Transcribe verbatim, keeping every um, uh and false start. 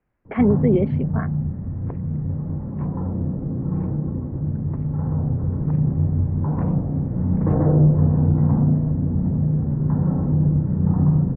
看你自己的喜欢。